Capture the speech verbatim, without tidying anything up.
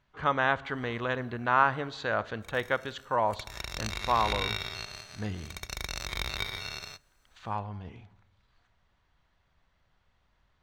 come after me, let him deny himself and take up his cross and follow me. Follow me.